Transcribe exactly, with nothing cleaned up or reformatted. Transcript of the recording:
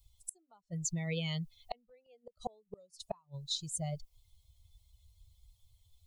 Some muffins, Marianne, and bring in the cold roast fowl, she said.